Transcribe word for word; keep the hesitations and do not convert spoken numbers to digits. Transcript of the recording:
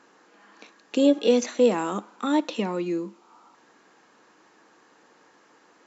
Give it here, I tell you.